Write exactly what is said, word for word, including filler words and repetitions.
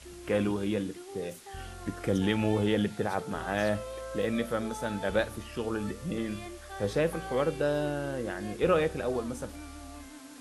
بتاكله، هي اللي بت... بتكلمه، هي اللي بتلعب معاه، لان فاهم مثلا اباء في الشغل الاتنين. فشايف الحوار ده يعني، ايه رايك الاول مثلا